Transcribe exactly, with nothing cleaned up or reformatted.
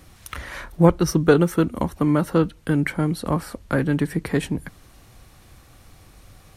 What is the benefit of the method in terms of identification?